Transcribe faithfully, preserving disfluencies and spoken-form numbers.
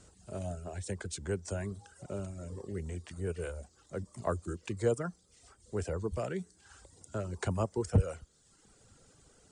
Uh, I think it's a good thing. Uh, we need to get a, a, our group together with everybody, uh, come up with a